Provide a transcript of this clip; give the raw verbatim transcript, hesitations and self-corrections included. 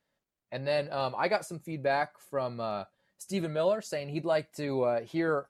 And then um, I got some feedback from uh, Stephen Miller saying he'd like to uh, hear